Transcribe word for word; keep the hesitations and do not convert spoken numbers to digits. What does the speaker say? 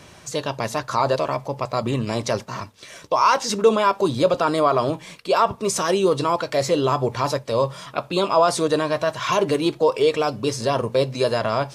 पैसे का पैसा खा जाता और आपको पता भी नहीं चलता। तो आज इस वीडियो में आपको यह बताने वाला हूं कि आप अपनी सारी योजनाओं का कैसे लाभ उठा सकते हो। अब पीएम आवास योजना के तहत हर गरीब को एक लाख बीस हजार रुपए दिया जा रहा है।